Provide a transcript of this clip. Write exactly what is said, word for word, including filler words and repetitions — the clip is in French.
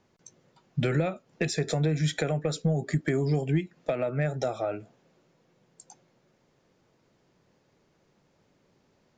De là, elle s'étendait jusqu'à l'emplacement occupé aujourd'hui par la mer d'Aral.